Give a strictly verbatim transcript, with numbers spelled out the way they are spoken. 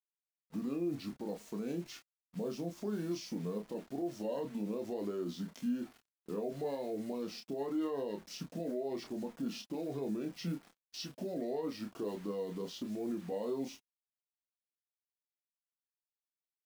grande para frente, mas não foi isso, né? Tá provado, né, Valese, que é uma, uma história psicológica, uma questão realmente psicológica da, da Simone Biles.